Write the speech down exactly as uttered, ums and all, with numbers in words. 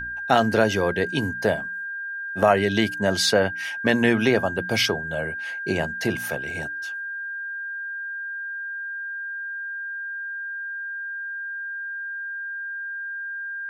Andra gör det inte. Varje liknelse med nu levande personer är en tillfällighet.